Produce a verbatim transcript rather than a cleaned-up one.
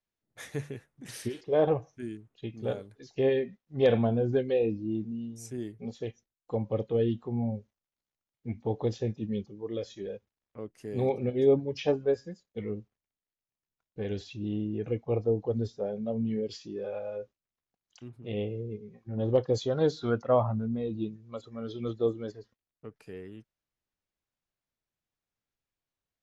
Sí, claro, Sí, sí, claro. dale. Es que mi hermana es de Medellín y Sí, no sé, comparto ahí como un poco el sentimiento por la ciudad. ok. No, no he ido muchas veces, pero, pero sí recuerdo cuando estaba en la universidad, Ujú, eh, en unas vacaciones estuve trabajando en Medellín más o menos unos dos meses. ok.